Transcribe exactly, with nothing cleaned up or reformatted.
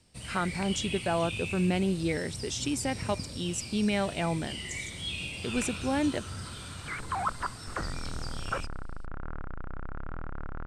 compound she developed over many years that she said helped ease female ailments. It was a blend of